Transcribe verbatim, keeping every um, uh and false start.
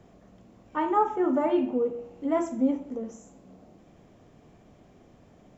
I now feel very good, less breathless.